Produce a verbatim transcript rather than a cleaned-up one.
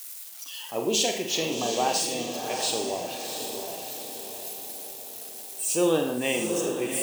I wish I could change my last name to X or Y. Fill in the name with a big